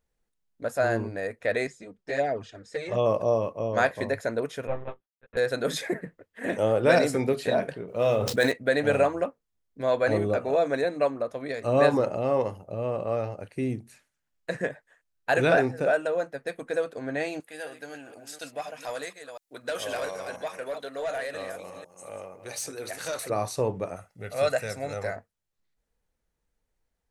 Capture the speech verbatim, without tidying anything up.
امم. مثلا كراسي وبتاع وشمسيه، اه اه اه معاك في اه ايدك سندوتش الرمله. آه، سندوتش اه لا، بانيه ب- سندوتش ال- اكل، اه. بانيه بانيه اه بالرمله. ما هو بانيه بيبقى الله. جواه مليان رمله، طبيعي اه ما لازم. اه اه اه اكيد. عارف لا بقى احساس بقى انت. اللي هو انت بتاكل كده وتقوم نايم كده قدام ال- وسط البحر حواليك، والدوشه اللي حواليك بتاعت اه البحر برضه، اللي هو العيال اللي اه فيه. اه بيحصل ارتخاء في الاعصاب بقى، اه ده بارتخاء احساس في اه. ممتع.